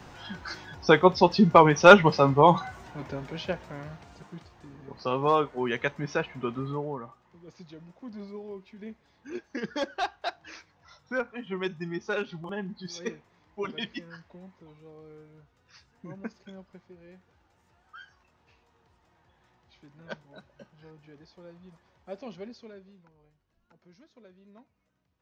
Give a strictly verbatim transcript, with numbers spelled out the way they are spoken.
cinquante centimes par message, moi ça me va. Oh, t'es un peu cher quand même. Ça, coûte... bon, ça va gros, il y a quatre messages, tu dois deux euros là. Bah, c'est déjà beaucoup deux euros enculé. Après je vais mettre des messages moi-même, tu ouais, sais, pour les vite. Un compte, genre euh... oh, mon streamer préféré. Je fais dingue, bon. J'aurais dû aller sur la ville. Attends, je vais aller sur la ville en vrai. On peut jouer sur la ville, non?